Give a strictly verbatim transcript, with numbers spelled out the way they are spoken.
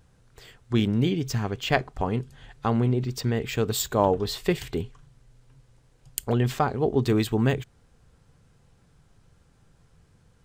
We needed to have a checkpoint, and we needed to make sure the score was fifty. Well, in fact, what we'll do is we'll make